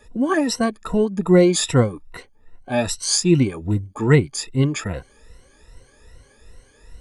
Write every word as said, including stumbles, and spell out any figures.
"Why is that called the grey stroke?" asked Celia with great interest.